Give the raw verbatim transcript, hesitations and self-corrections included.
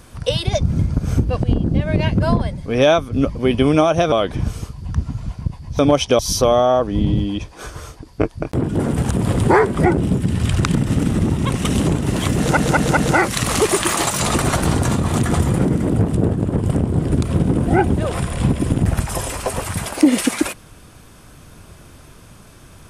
ate it, but we never got going. We have, no, we do not have a dog. So much dog. Sorry. No.